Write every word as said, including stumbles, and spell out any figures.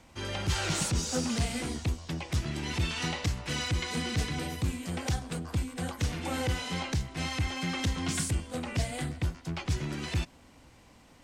Superman.